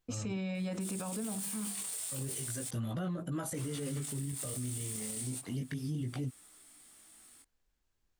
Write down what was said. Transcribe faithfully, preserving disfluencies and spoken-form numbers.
Et c'est, il y a des débordements. Oui, exactement. Ben, Marseille, déjà, elle est connue parmi les, les, les pays les plus